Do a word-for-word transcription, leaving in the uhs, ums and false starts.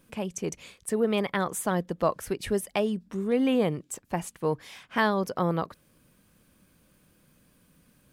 dedicated to women outside the box, which was a brilliant festival held on October